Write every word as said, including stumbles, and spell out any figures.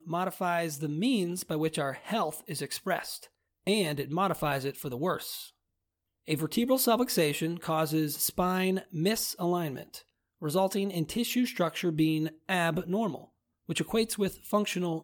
modifies the means by which our health is expressed, and it modifies it for the worse. A vertebral subluxation causes spine misalignment, resulting in tissue structure being abnormal, which equates with functional